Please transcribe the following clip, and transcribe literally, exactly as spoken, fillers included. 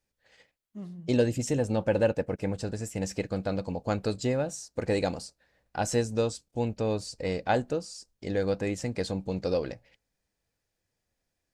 Ujú. Y lo difícil es no perderte, porque muchas veces tienes que ir contando como cuántos llevas, porque digamos, haces dos puntos eh, altos y luego te dicen que es un punto doble.